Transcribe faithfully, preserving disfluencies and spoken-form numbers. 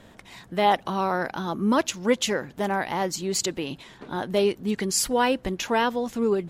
that are uh, much richer than our ads used to be. Uh, they you can swipe and travel through a